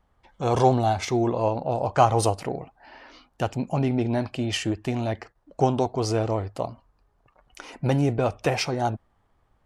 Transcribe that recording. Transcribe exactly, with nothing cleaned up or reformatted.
romlásról, a, a, a kárhozatról. Tehát amíg még nem késő, tényleg gondolkozz el rajta. Menjél be a te saját